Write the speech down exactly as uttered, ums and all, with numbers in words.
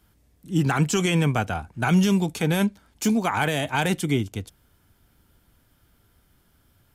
이 남쪽에 있는 바다, 남중국해는 중국 아래 아래쪽에 있겠죠.